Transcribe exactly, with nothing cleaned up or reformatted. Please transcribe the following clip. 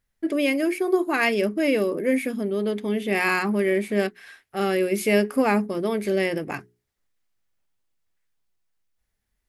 读研究生的话，也会有认识很多的同学啊，或者是呃有一些课外活动之类的吧。